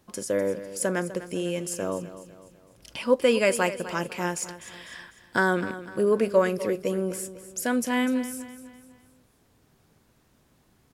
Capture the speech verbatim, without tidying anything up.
deserve some empathy. And so I hope that you guys like the podcast. Um, we will be going through things sometimes